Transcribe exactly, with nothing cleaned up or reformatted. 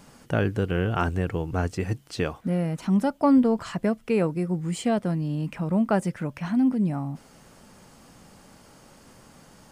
딸들을 아내로 맞이했죠. 네, 장자권도 가볍게 여기고 무시하더니 결혼까지 그렇게 하는군요.